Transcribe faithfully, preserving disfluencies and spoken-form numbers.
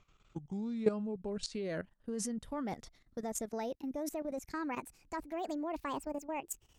Guglielmo Borsier, who is in torment, but as of late, and goes there with his comrades, doth greatly mortify us with his words.